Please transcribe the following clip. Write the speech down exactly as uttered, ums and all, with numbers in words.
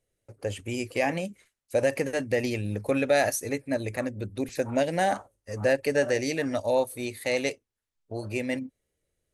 التشبيك يعني. فده كده الدليل لكل بقى أسئلتنا اللي كانت بتدور في دماغنا، ده كده دليل إن اه في خالق وجه من